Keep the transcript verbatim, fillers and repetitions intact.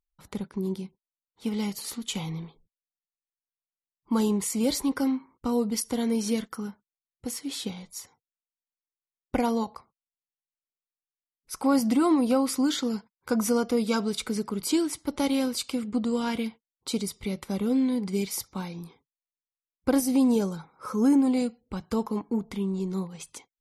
автора книги являются случайными. Моим сверстникам по обе стороны зеркала посвящается. Пролог. Сквозь дрему я услышала, как золотое яблочко закрутилось по тарелочке в будуаре через приотворенную дверь спальни. Прозвенело, хлынули потоком утренние новости.